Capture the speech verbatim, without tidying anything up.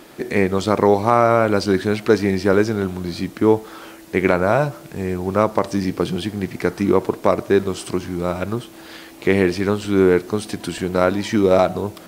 Eh, nos arroja las elecciones presidenciales en el municipio de Granada, eh, una participación significativa por parte de nuestros ciudadanos que ejercieron su deber constitucional y ciudadano